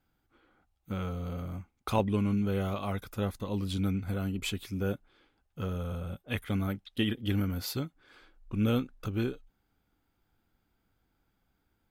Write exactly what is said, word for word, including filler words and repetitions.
e, kablonun veya arka tarafta alıcının herhangi bir şekilde e, ekrana gir- girmemesi. Bunların tabii